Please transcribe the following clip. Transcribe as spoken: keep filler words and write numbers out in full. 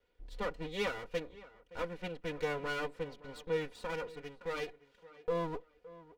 start to the year. I think everything's been going well, everything's been smooth, sign-ups have been great, all